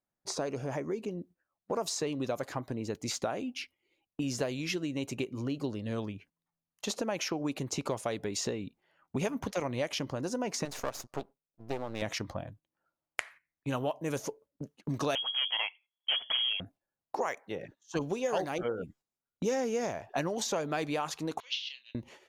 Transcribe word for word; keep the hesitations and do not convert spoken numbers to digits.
say to her, hey, Regan, what I've seen with other companies at this stage is they usually need to get legal in early just to make sure we can tick off A B C. We haven't put that on the action plan. It doesn't make sense for us to put them on the action plan. You know what? Never thought. I'm glad. Great. Yeah. So we are enabling. Yeah, yeah. And also maybe asking the question and